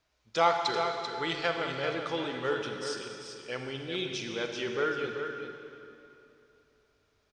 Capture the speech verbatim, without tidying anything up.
Doctor, Doctor, we have a medical emergency, and we need you at the emergency.